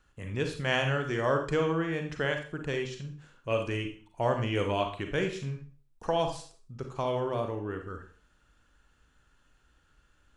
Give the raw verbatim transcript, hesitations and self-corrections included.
In this manner, the artillery and transportation of the Army of Occupation crossed the Colorado River.